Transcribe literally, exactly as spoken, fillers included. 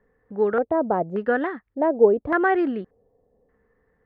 ଗୋଡ଼ଟା ବାଜିଗଲା ନା ଗୋଇଠା ମାରିଲି?